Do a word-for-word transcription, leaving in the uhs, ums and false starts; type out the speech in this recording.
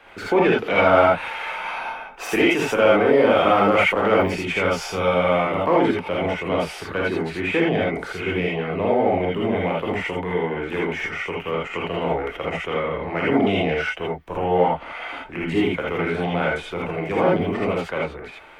происходит. С третьей стороны, наша программа сейчас на паузе, потому что у нас сократилось вещание, к сожалению, но мы думаем о том, чтобы сделать еще что-то, что-то новое, потому что мое мнение, что про людей, которые занимаются разными делами, нужно рассказывать.